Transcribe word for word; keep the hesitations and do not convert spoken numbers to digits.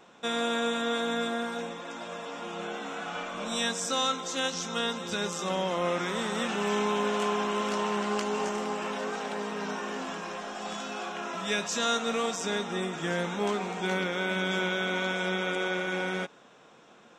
یه سال چشم انتظاری بود، یه چند روز دیگه مونده.